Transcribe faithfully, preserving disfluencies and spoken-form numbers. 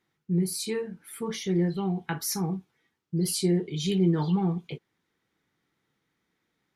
Monsieur Fauchelevent absent, Monsieur Gillenormand est...